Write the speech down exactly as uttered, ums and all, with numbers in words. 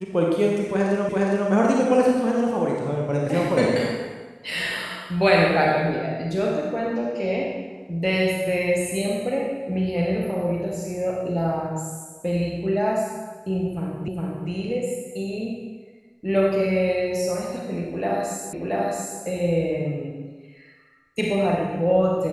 Cualquier tipo de género, pues género. Mejor dime cuáles son tus géneros favoritos. A ver, para empezar por ahí. Bueno, Carlos, mira, yo te cuento que desde siempre mi género favorito ha sido las películas infan- infantiles y lo que son estas películas, películas eh, tipo Harry Potter,